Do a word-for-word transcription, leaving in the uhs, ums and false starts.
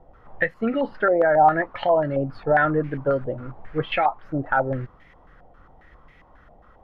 A single-story Ionic colonnade surrounded the building, with shops and taverns.